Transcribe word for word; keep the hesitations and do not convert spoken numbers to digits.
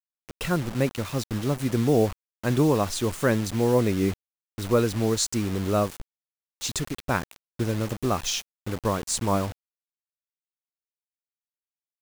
can but make your husband love you the more, and all us your friends more honour you, as well as more esteem and love." She took it back with another blush and a bright smile.